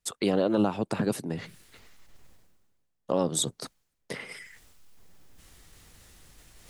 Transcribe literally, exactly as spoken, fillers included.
يعني انا اللي هحط حاجه في دماغي. اه بالظبط.